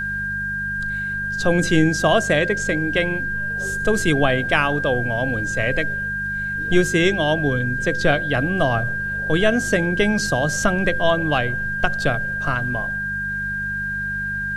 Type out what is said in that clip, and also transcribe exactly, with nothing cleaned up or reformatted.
從前所寫的聖經都是為教導我們寫的，要使我們藉着忍耐和因聖經所生的安慰得着盼望。